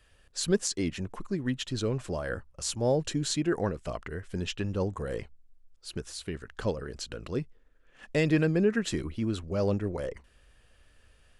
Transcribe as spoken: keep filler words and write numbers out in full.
Smith's agent quickly reached his own flyer, a small two-seater ornithopter finished in dull gray, Smith's favorite color, incidentally, and in a minute or two he was well underway.